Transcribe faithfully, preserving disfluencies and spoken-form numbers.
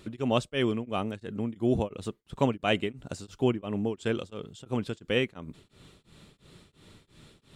de kommer også bagud nogle gange, altså nogle af de gode hold, og så, så kommer de bare igen. Altså, så scorer de bare nogle mål selv, og så, så kommer de så tilbage i kampen.